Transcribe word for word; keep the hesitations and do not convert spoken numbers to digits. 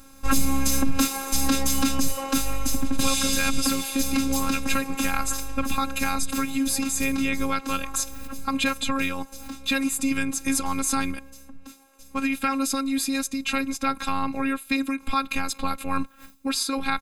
Welcome to episode fifty-one of TritonCast, the podcast for U C San Diego Athletics. I'm Jeff Turriel. Jenny Stevens is on assignment. Whether you found us on U C S D Tritons dot com or your favorite podcast platform, we're so happy